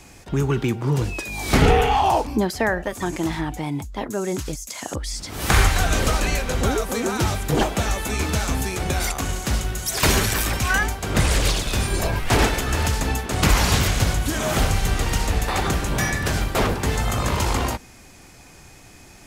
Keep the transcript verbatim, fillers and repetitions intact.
we will be ruined. No, sir, that's not gonna happen. That rodent is toast.